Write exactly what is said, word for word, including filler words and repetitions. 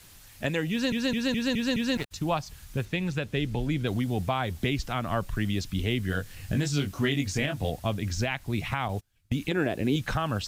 And they're using, using, using, using, using, using to us the things that they believe that we will buy based on our previous behavior. And this is a great example of exactly how the internet and e-commerce